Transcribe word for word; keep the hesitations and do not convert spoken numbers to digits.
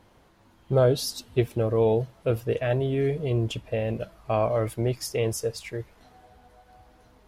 Most, if not all, of the Ainu in Japan are of mixed ancestry.